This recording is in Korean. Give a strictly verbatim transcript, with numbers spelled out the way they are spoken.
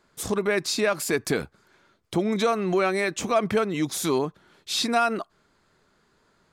소르베 치약 세트, 동전 모양의 초간편 육수 신한